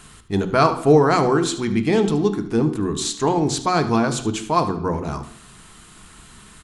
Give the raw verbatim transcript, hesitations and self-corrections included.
In about four hours, we began to look at them through a strong spyglass which Father brought out.